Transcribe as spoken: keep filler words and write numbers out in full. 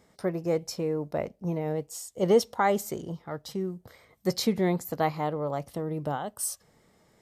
pretty good too, but you know, it's, it is pricey. Our two, the two drinks that I had were like thirty bucks.